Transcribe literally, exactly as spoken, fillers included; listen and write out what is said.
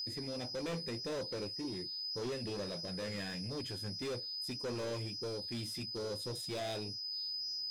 hicimos una colecta y todo, pero sí, fue bien dura la pandemia en muchos sentidos, psicológico, físico, social.